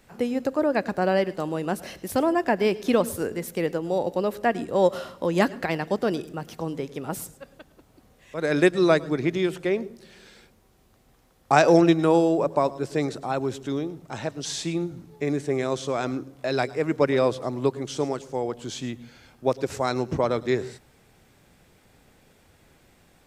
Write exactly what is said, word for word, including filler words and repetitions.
っていうところが語られると思います。でその中でキロスですけれども、このふたりを厄介なことに巻き込んでいきます。But a little like when Hideus came, I only know about the things I was doing. I haven't seen anything else, so I'm like everybody else. I'm looking so much forward to see what the final product is.